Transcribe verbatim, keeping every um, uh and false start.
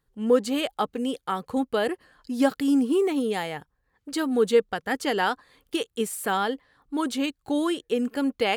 مجھے اپنی آنکھوں پر یقین ہی نہیں آیا جب مجھے پتہ چلا کہ اس سال مجھے کوئی انکم ٹیکس